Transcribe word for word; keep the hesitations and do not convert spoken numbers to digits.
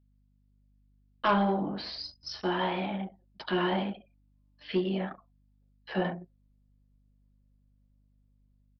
Aus. Zwei, drei, vier, fünf.